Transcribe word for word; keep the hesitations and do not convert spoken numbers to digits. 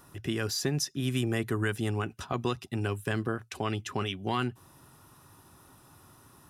I P O since E V Maker Rivian went public in November twenty twenty-one.